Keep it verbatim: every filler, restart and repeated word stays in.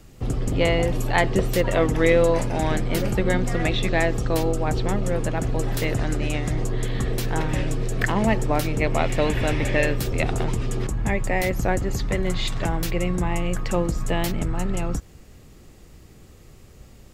Yes, I just did a reel on Instagram, so make sure you guys go watch my reel that I posted on there. Um, I don't like vlogging about toes done because, yeah. Alright guys, so I just finished um, getting my toes done and my nails.